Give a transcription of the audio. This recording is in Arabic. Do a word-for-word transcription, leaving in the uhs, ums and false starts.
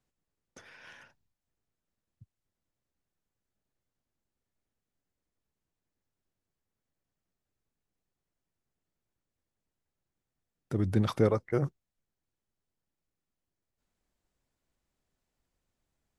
طب اديني اختيارات كده.